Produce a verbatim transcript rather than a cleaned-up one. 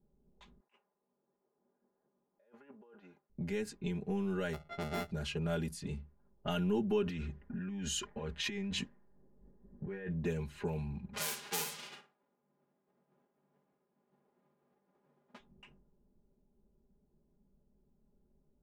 Everybody gets him own right to get nationality, and nobody lose or change where them from.